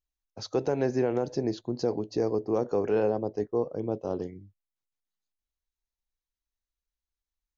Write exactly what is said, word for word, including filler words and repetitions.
Askotan ez dira onartzen hizkuntza gutxiagotuak aurrera eramateko hainbat ahalegin.